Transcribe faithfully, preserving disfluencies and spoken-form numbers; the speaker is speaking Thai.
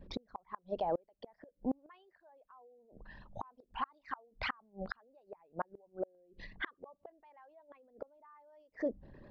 ที่เขาทำให้แกไว้แต่แกคือไม่เคยเอาความผิดพลาดที่เขาทำครั้งใหญ่ๆมารวมเลยหักลบกันไปแล้วยังไงมันก็ไม่ได้เว้ยคือ